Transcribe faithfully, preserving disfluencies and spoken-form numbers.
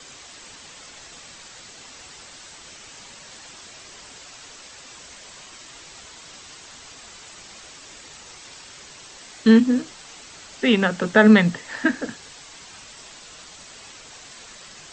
Ujú. Sí, no, totalmente.